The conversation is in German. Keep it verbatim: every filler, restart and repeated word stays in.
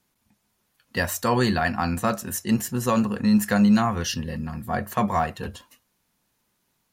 Der Storyline-Ansatz ist insbesondere in den skandinavischen Ländern weit verbreitet.